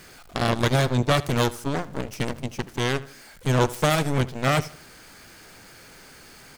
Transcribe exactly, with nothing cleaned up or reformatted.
Uh, Long Island Duck in oh four, won a championship there. In oh five, he went to Nashville.